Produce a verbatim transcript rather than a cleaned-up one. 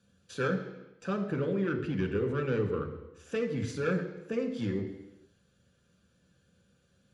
Sir, Tom could only repeat it over and over. Thank you, sir. Thank you.